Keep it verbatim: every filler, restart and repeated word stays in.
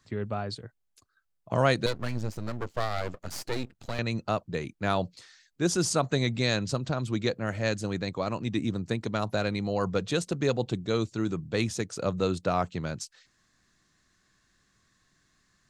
to your advisor. All right, that brings us to number five, estate planning update. Now, this is something, again, sometimes we get in our heads and we think, well, I don't need to even think about that anymore. But just to be able to go through the basics of those documents.